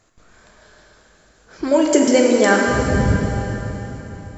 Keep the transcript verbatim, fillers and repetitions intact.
мультик для меня